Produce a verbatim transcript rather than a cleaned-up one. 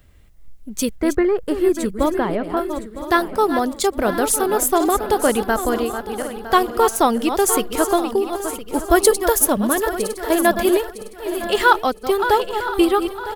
ଯେତେବେଳେ ଏହି ଯୁବ ଗାୟକ ତାଙ୍କ ମଞ୍ଚ ପ୍ରଦର୍ଶନ ସମାପ୍ତ କରିବା ପରେ ତାଙ୍କ ସଙ୍ଗୀତ ଶିକ୍ଷକଙ୍କୁ ଉପଯୁକ୍ତ ସମ୍ମାନ ଦେଖାଇ ନଥିଲେ, ଏହା ଅତ୍ୟନ୍ତ ବିରକ୍ତ